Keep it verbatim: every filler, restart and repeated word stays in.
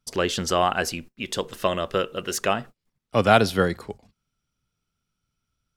constellations are as you, you tilt the phone up at, at the sky. Oh, that is very cool.